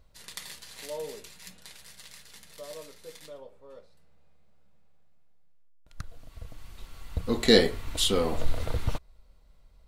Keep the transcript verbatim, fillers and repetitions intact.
Slowly. Start on the thick metal first. Okay, so